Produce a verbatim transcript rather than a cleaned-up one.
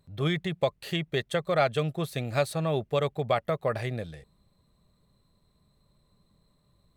ଦୁଇଟି ପକ୍ଷୀ ପେଚକ ରାଜଙ୍କୁ ସିଂହାସନ ଉପରକୁ ବାଟ କଢ଼ାଇନେଲେ ।